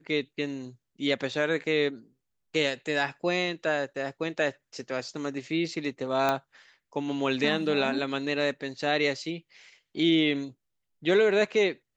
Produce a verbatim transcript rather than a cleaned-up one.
que, que- y a pesar de que, que te das cuenta, te das cuenta, se te va haciendo más difícil y te va como moldeando la, la Ajá. manera de pensar y así. Y yo la verdad es que